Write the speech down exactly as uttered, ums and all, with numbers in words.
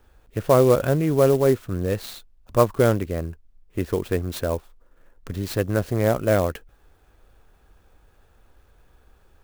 If I were only well away from this, above ground again, he thought to himself, but he said nothing out loud.